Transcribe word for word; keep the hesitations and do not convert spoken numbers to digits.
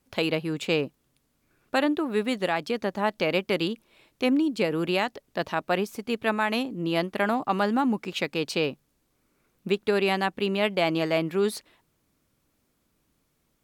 થઈ રહ્યું છે. પરંતુ વિવિધ રાજ્ય તથા ટેરેટરી તેમની જરૂરિયાત તથા પરિસ્થિતિ પ્રમાણે નિયંત્રણો અમલમાં મૂકી શકે છે. વિક્ટોરિયાના પ્રીમિયર ડેનિયલ એન્ડ્રુઝ